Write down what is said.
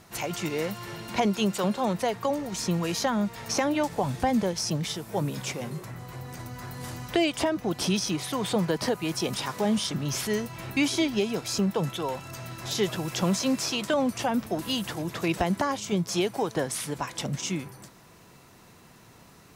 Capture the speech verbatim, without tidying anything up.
裁决判定总统在公务行为上享有广泛的刑事豁免权。对川普提起诉讼的特别检察官史密斯，于是也有新动作，试图重新启动川普意图推翻大选结果的司法程序。